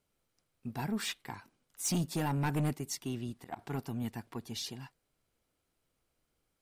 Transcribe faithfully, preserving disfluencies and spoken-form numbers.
Baruška cítila magnetický vítr a proto mě tak potěšila.